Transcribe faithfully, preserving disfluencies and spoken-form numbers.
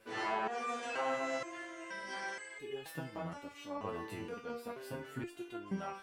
Die ersten Banner der Schwaben und Hinterberg Sachsen flüchteten nach